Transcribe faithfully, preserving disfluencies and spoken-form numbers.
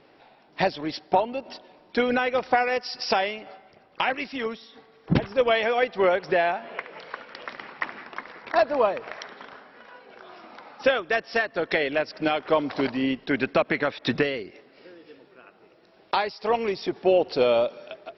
has responded to Nigel Farage saying, I refuse. That's the way how it works there. That's the way. So that said, okay, let's now come to the, to the topic of today. I strongly support uh,